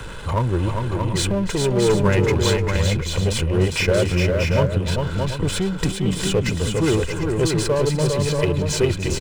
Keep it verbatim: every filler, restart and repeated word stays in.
Hungry, he swung to the Lord Ranger's camp amidst a great chattering of monkeys, who seemed to eat such of the fruit as he saw the monkeys ate in safety.